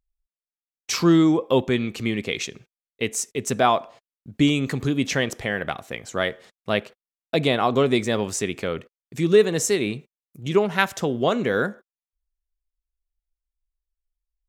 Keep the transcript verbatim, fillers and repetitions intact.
true open communication. It's it's about being completely transparent about things, right? Like, again, I'll go to the example of a city code. If you live in a city, you don't have to wonder